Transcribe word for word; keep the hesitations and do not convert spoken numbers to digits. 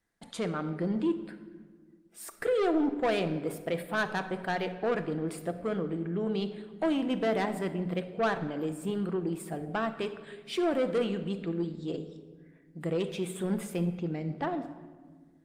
Ce m-am gândit? Scrie un poem despre fata pe care ordinul stăpânului lumii o eliberează dintre coarnele zimbrului sălbatec și o redă iubitului ei. Grecii sunt sentimentali?